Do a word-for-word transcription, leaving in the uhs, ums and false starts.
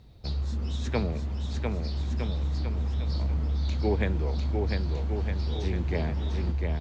しかもしかもしかもしかもしかも気候変動気候変動気候変動人権人権